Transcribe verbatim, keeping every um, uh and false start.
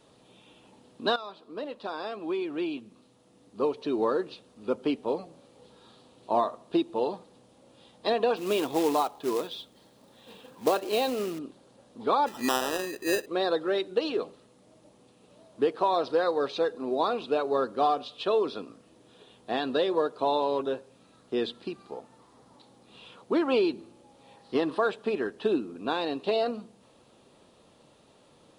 Now, many times we read those two words, the people, or people, and it doesn't mean a whole lot to us. But in God's mind, it meant a great deal, because there were certain ones that were God's chosen, and they were called His people. We read in First Peter two, nine and ten,